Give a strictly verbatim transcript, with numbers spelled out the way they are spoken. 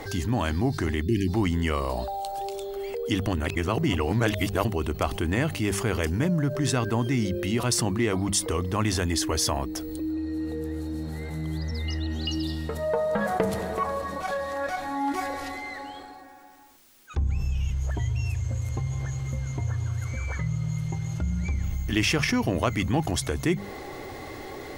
Effectivement un mot que les bonobos ignorent. Il malgré d'arbres de partenaires qui effraierait même le plus ardent des hippies rassemblés à Woodstock dans les années soixante. Les chercheurs ont rapidement constaté